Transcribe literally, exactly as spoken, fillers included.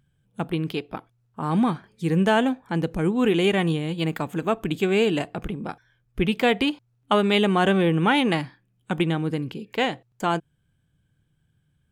அப்படின்னு கேட்பான். ஆமாம், இருந்தாலும் அந்த பழுவூர் இளையராணியை எனக்கு அவ்வளவா பிடிக்கவே இல்லை அப்படின்பா. பிடிக்காட்டி அவன் மேலே மரம் வேணுமா என்ன அப்படின்னு அமுதன் கேட்க, சா